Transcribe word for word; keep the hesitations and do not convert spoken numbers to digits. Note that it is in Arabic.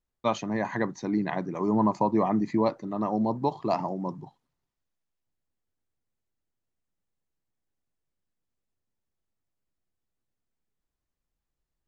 لا، عشان هي حاجه بتسليني عادي، لو يوم انا فاضي وعندي فيه وقت ان انا اقوم اطبخ، لا هقوم اطبخ.